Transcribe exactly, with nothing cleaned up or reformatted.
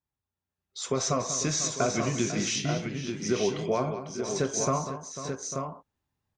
soixante-six avenue de Vichy, zéro trois, sept cents, sept cents